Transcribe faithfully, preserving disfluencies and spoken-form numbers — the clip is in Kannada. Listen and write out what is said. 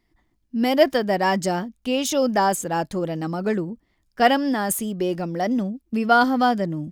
ಮೆರತದ ರಾಜ ಕೇಶೋ ದಾಸ್ ರಾಥೋರನ ಮಗಳು ಕರಮ್ನಾಸಿ ಬೇಗಂಳನ್ನು ವಿವಾಹವಾದನು.